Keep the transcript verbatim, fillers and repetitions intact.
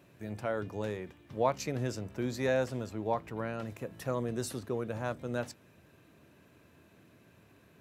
the entire glade. Watching his enthusiasm as we walked around, he kept telling me this was going to happen. That's